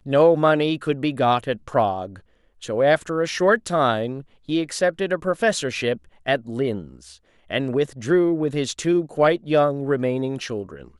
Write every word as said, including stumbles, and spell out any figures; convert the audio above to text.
No money could be got at Prague, so after a short time he accepted a professorship at Linz, and withdrew with his two quite young remaining children.